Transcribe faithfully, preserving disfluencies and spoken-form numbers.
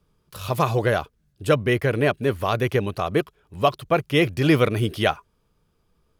خفا ہو گیا جب بیکر نے اپنے وعدے کے مطابق وقت پر کیک ڈیلیور نہیں کیا۔